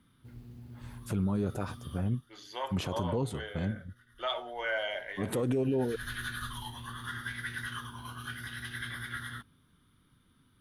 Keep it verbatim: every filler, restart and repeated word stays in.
في الميه تحت، فاهم؟ بالظبط، مش اه و... هتتباظوا، فاهم؟ لا ويعني وتقعد يقول له